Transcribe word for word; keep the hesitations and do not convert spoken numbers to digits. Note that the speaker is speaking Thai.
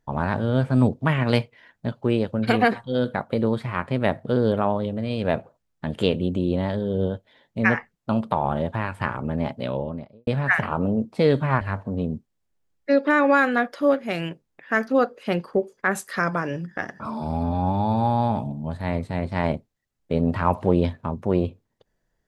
ออกมาแล้วเออสนุกมากเลยแล้วคุยกับคุณพิมพ์เออกลับไปดูฉากที่แบบเออเรายังไม่ได้แบบสังเกตดีๆนะเออนี่ก็ค่ะต้องต่อเลยภาคสามมาเนี่ยเดี๋ยวเนี่ยเอ้ภาคสามค่ะมันชื่อภาคครับคุณพิมพ์ชื่อภาคว่านักโทษแห่งนักโทษแห่งคุกอัสคาบันค่ะอ๋อใช่ใช่ใช่เป็นเท้าปุยเท้าปุย